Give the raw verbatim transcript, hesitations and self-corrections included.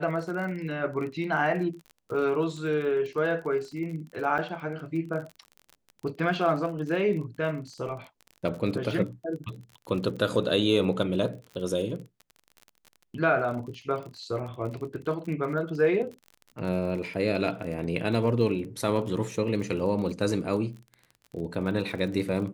مثلا بروتين عالي، آه، رز شويه كويسين، العشاء حاجه خفيفه. كنت ماشي على نظام غذائي مهتم الصراحه. طب كنت فالجيم بتاخد حلو. كنت بتاخد اي مكملات غذائية؟ لا لا، ما كنتش باخد الصراحه. انت كنت بتاخد مكملات غذائيه؟ أه الحقيقة لا، يعني انا برضو بسبب ظروف شغلي مش اللي هو ملتزم قوي، وكمان الحاجات دي فاهم